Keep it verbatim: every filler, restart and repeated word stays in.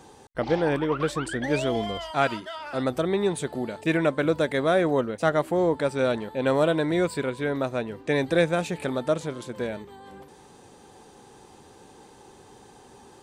Campeones de League of Legends en diez segundos. Ahri. Al matar minions se cura. Tira una pelota que va y vuelve. Saca fuego que hace daño. Enamora enemigos y recibe más daño. Tiene tres dashes que al matar se resetean.